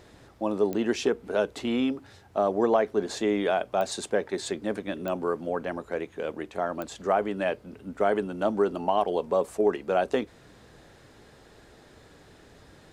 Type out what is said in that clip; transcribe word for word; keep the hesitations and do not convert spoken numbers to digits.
one of the leadership uh, team, uh, we're likely to see, uh, I suspect, a significant number of more Democratic uh, retirements, driving that, driving the number in the model above forty. But I think